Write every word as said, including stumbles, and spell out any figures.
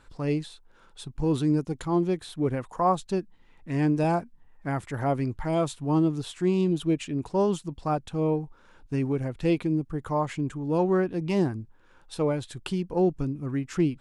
place, supposing that the convicts would have crossed it, and that, after having passed one of the streams which enclosed the plateau, they would have taken the precaution to lower it again, so as to keep open a retreat